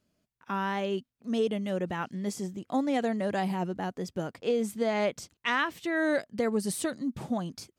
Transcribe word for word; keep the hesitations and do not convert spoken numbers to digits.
I made a note about, and this is the only other note I have about this book, is that after there was a certain point